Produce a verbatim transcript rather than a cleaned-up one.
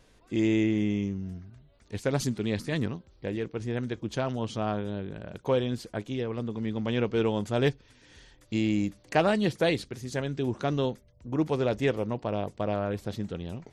Y esta es la sintonía de este año, ¿no? Que ayer precisamente escuchábamos a, a Coherence aquí hablando con mi compañero Pedro González, y cada año estáis precisamente buscando grupos de la tierra, ¿no? Para, para esta sintonía, ¿no?